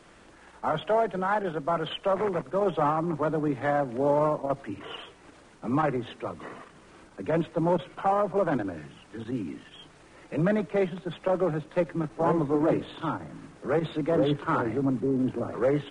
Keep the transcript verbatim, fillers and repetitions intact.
Our story tonight is about a struggle that goes on whether we have war or peace. A mighty struggle against the most powerful of enemies, disease. In many cases, the struggle has taken the form race of a race. Time. A race against race time. Human beings' life. A race